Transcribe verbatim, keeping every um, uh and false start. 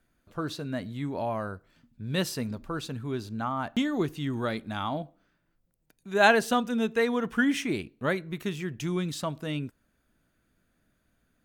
person that you are missing, the person who is not here with you right now, that is something that they would appreciate, right? Because you're doing something